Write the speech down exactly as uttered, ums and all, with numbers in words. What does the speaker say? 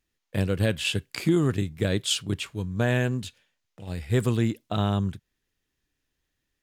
and it had security gates which were manned by heavily armed